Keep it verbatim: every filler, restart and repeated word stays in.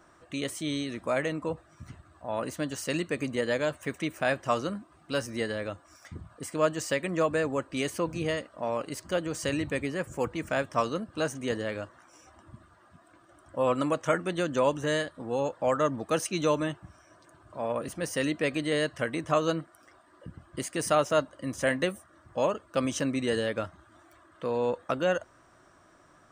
T S C required है इनको। और इसमें जो सैलरी पैकेज दिया जाएगा फिफ्टी फाइव थाउजेंड प्लस दिया जाएगा। इसके बाद जो सेकंड जॉब है वो टी एस ओ की है और इसका जो सैलरी पैकेज है फोर्टी फाइव थाउजेंड प्लस दिया जाएगा। और नंबर थर्ड पे जो जॉब्स है वो ऑर्डर बुकर्स की जॉब है और इसमें सैलरी पैकेज है थर्टी थाउजेंड, इसके साथ साथ इंसेंटिव और कमीशन भी दिया जाएगा। तो अगर